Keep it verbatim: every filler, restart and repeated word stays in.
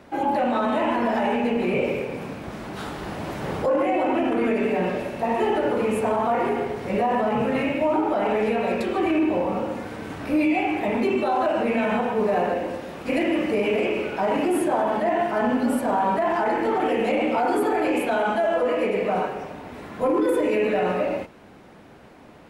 கூட்டமான அந்த ஐந்து பேர் ஒன்றே ஒன்று முடிவெடுக்கிறாங்க. தக்கக்கூடிய சாப்பாடு எல்லா வரிகளையும் போகணும், வரி வழியாக வயிற்றுக்குள்ளேயும் போகணும், கீழே கண்டிப்பாக வீணாக கூடாது. இதற்கு தேவை அறிவு சார்ந்த, அன்பு சார்ந்த, அடுத்தவர்கள் மேல் அனுசரணை சார்ந்த ஒரு எதிர்பார்ப்பு. ஒன்று செய்யக்கூடாது.